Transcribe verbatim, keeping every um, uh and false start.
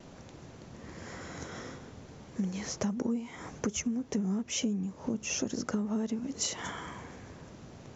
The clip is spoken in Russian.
мне с тобой. Почему ты вообще не хочешь разговаривать?